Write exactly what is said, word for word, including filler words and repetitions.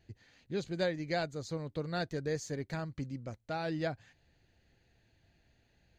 Gli ospedali di Gaza sono tornati ad essere campi di battaglia.